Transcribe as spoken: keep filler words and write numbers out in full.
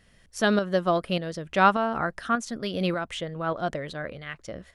Some of the volcanoes of Java are constantly in eruption while others are inactive.